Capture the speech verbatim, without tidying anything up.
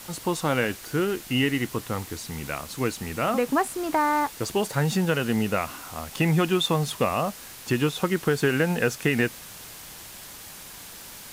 스포츠 하이라이트 이혜리 리포터와 함께했습니다. 수고했습니다. 네, 고맙습니다. 자, 스포츠 단신 전해드립니다. 아, 김효주 선수가 제주 서귀포에서 열린 에스케이넷